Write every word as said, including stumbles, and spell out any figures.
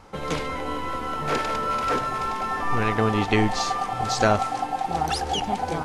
I'm gonna go with these dudes and stuff. Lost detected.